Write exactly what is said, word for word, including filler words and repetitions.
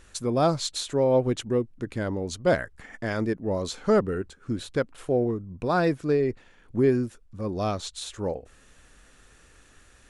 the last straw which broke the camel's back, and it was Herbert who stepped forward blithely with the last straw.